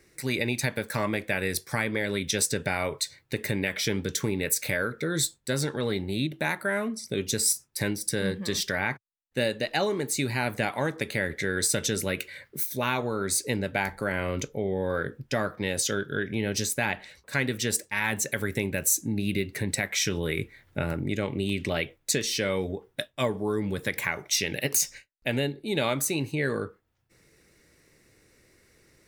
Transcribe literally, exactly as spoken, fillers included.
Any type of comic that is primarily just about the connection between its characters doesn't really need backgrounds. It just tends to mm-hmm. distract. The the elements you have that aren't the characters, such as like flowers in the background or darkness or, or you know, just that kind of just adds everything that's needed contextually. Um, you don't need like to show a room with a couch in it. And then, you know, I'm seeing here